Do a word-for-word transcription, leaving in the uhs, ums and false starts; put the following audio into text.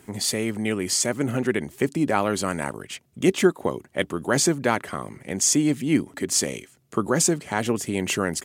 Save nearly seven hundred fifty dollars on average. Get your quote at Progressive dot com and see if you could save. Progressive Casualty Insurance